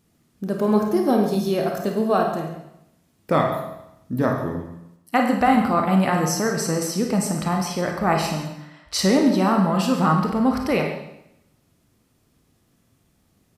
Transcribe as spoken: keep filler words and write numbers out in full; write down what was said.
Допомогти вам її активувати? Так, дякую. At the bank or any other services, you can sometimes hear a question. Чим я можу вам допомогти?